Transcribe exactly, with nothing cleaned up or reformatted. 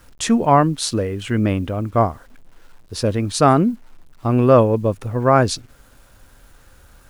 two armed slaves remained on guard. The setting sun hung low above the horizon.